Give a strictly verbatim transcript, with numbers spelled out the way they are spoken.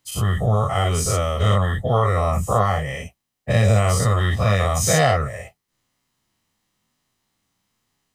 record, I was uh, going to record it on Friday, and then I was going to replay it on Saturday.